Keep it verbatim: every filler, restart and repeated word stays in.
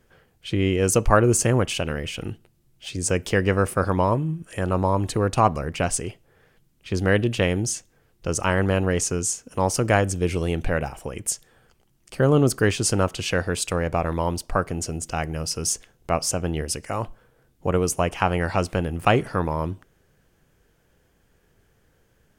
She is a part of the sandwich generation. She's a caregiver for her mom and a mom to her toddler, Jessie. She's married to James, does Ironman races, and also guides visually impaired athletes. Carolyn was gracious enough to share her story about her mom's Parkinson's diagnosis about seven years ago, what it was like having her husband invite her mom